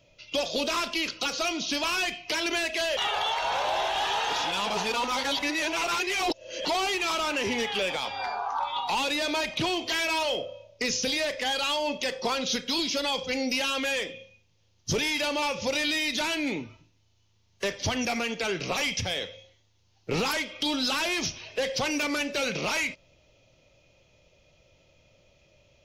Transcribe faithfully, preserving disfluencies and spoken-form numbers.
तो खुदा की कसम सिवाय कलमे के कीजिए नारा नहीं हो, कोई नारा नहीं निकलेगा। और ये मैं क्यों कह रहा हूं? इसलिए कह रहा हूं कि कॉन्स्टिट्यूशन ऑफ इंडिया में फ्रीडम ऑफ रिलीजन एक फंडामेंटल राइट है, राइट टू लाइफ एक फंडामेंटल राइट।